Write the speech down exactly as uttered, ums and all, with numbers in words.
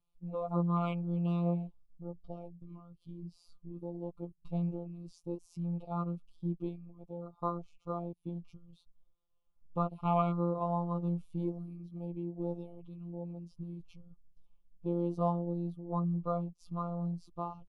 "Never mind, Renee," replied the Marquise, with a look of tenderness that seemed out of keeping with her harsh, dry features. "But however all other feelings may be withered in a woman's nature, there is always one bright, smiling spot